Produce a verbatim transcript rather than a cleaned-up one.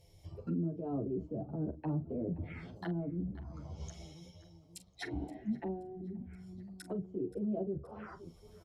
modalities that are out there. Um, and let's see, any other questions?